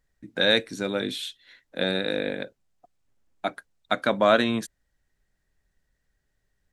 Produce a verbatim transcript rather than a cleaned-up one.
techs, elas é, ac- acabarem